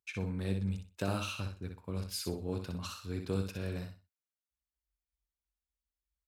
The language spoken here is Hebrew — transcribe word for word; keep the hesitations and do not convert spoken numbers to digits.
שעומד מתחת לכל הצורות המחרידות האלה.